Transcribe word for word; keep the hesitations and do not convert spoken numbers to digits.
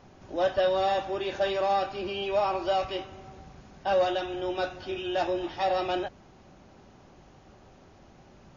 وتوافر خيراته وأرزاقه. أولم نمكن لهم حرما